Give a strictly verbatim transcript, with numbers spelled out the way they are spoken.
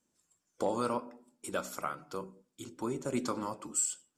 Povero ed affranto, il poeta ritornò a Tus.